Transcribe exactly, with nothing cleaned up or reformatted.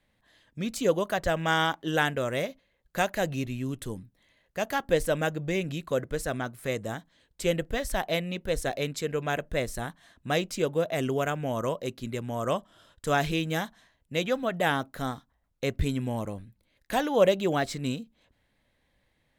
mitiyogo kata ma landore kaka gir yuto. Kaka pesa mag bengi kod pesa mag fedha, tiend pesa en ni pesa en chenro mar pesa ma itiyogo e alwora moro e kinde moro, to ahinya ne jomodak e piny moro. Kaluwore gi wachni,